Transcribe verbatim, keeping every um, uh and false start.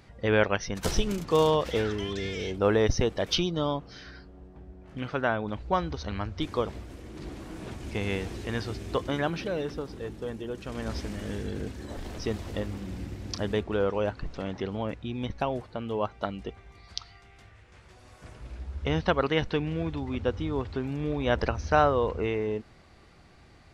el B R ciento cinco, el W Z chino. Me faltan algunos cuantos, el Manticore. Que en esos en la mayoría de esos estoy en tier ocho, menos en el, en el vehículo de ruedas, que estoy en tier nueve. Y me está gustando bastante. En esta partida estoy muy dubitativo, estoy muy atrasado. Eh,